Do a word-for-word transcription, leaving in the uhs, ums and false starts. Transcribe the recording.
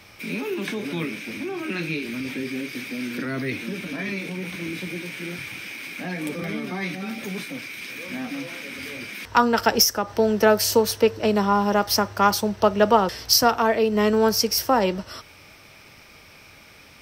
Yun, musukol. Ano man lagi? Grabe. Ang naka-iskapong drug suspect ay nahaharap sa kasong paglabag sa R A nine one six five